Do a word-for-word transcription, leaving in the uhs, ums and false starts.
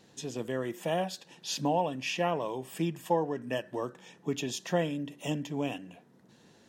This is a very fast, small and shallow feed-forward network which is trained end-to-end.